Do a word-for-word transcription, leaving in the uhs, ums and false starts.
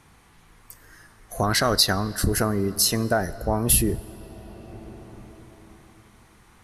黄绍强出生于清代光绪。